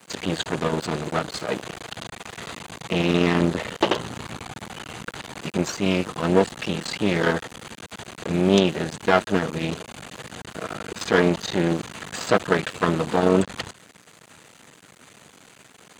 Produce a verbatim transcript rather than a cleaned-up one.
recipes for those on the website. And you can see on this piece here, the meat is definitely uh, starting to separate from the bone.